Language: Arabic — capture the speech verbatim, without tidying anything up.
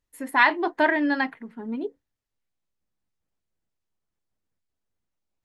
بس ساعات بضطر ان انا اكله، فاهماني؟